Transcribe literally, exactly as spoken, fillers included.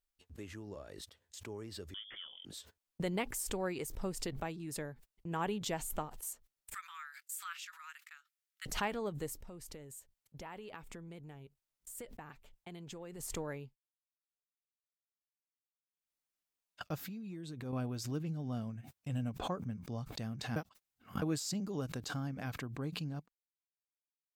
Visualized stories of The next story is posted by user Naughty Jess Thoughts from r slash erotica. The title of this post is Daddy After Midnight. Sit back and enjoy the story. A few years ago, I was living alone in an apartment block downtown. I was single at the time after breaking up